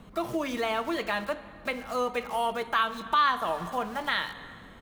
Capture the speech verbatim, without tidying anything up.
ก็คุยแล้วผู้จัดการก็เป็นเออเป็นออไปตามอีป้าสองคนนั่นน่ะ